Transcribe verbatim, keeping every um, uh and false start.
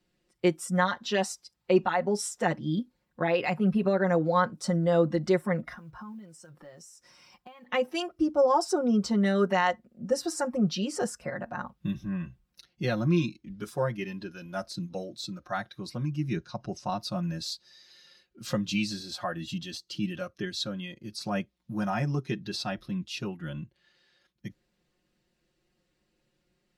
it's not just a Bible study, right? I think people are going to want to know the different components of this. And I think people also need to know that this was something Jesus cared about. Mm-hmm. Yeah, let me, before I get into the nuts and bolts and the practicals, let me give you a couple thoughts on this from Jesus's heart as you just teed it up there, Sonia. It's like when I look at discipling children,